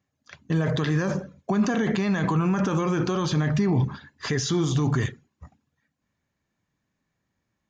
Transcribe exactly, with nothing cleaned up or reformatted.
En la actualidad cuenta Requena con un matador de toros en activo, Jesús Duque.